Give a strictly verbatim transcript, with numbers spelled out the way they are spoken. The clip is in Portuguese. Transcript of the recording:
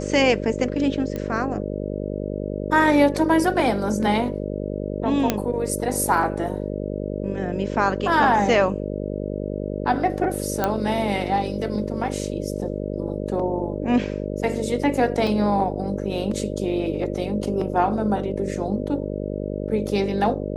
Você, faz tempo que a gente não se fala. Ah, eu tô mais ou menos, né? Tô um hum. pouco estressada. Me fala, o que, que ah, aconteceu? A minha profissão, né, é ainda muito machista. Muito... Hum. Você acredita que eu tenho um cliente que eu tenho que levar o meu marido junto? Porque ele não